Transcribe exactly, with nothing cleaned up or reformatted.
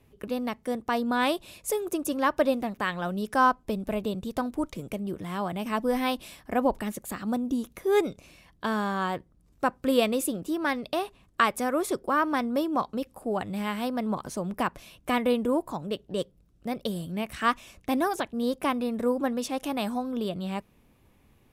ประเด็นหนักเกินไปไหมซึ่งจริงๆแล้วประเด็นต่างๆเหล่านี้ก็เป็นประเด็นที่ต้องพูดถึงกันอยู่แล้วนะคะเพื่อให้ระบบการศึกษามันดีขึ้นปรับเปลี่ยนในสิ่งที่มันเอ๊ะอาจจะรู้สึกว่ามันไม่เหมาะไม่ควรนะคะให้มันเหมาะสมกับการเรียนรู้ของเด็กๆนั่นเองนะคะแต่นอกจากนี้การเรียนรู้มันไม่ใช่แค่ในห้องเรียนนะคะ